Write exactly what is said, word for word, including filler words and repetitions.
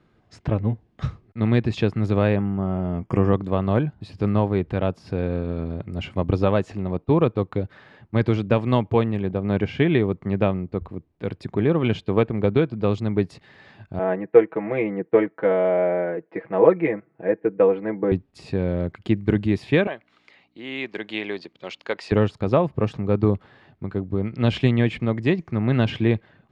страну. Но мы это сейчас называем э, «Кружок два ноль». То есть это новая итерация нашего образовательного тура, только мы это уже давно поняли, давно решили, и вот недавно только вот артикулировали, что в этом году это должны быть э, не только мы, не только технологии, а это должны быть э, какие-то другие сферы и другие люди. Потому что, как Сережа сказал, в прошлом году мы как бы нашли не очень много денег, но мы нашли